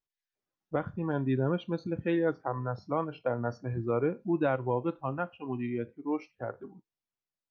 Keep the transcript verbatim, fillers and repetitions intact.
وقتی من دیدمش مثل خیلی از هم‌نسلانش در نسل هزاره، او در واقع تا نقش مدیریتی رشد کرده بود.